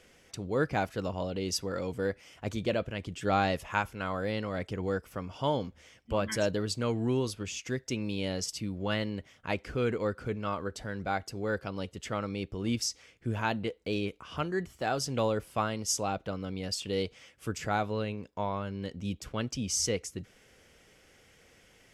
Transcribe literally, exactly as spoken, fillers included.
to work after the holidays were over. I could get up and I could drive half an hour in, or I could work from home. But uh, there was no rules restricting me as to when I could or could not return back to work, unlike the Toronto Maple Leafs, who had a one hundred thousand dollars fine slapped on them yesterday for traveling on the twenty-sixth.